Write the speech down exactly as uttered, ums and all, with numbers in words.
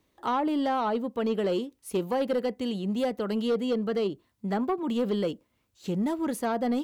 ஆளில்லா ஆய்வுப் பணிகளை செவ்வாய் கிரகத்தில் இந்தியா தொடங்கியது என்பதை நம்ப முடியவில்லை. என்ன ஒரு சாதனை!